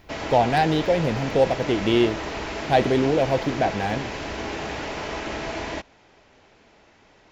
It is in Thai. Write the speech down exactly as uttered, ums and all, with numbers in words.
ก่อนหน้านี้ก็เห็นทำตัวปกติดีใครจะไปรู้แล้วเขาคิดแบบนั้น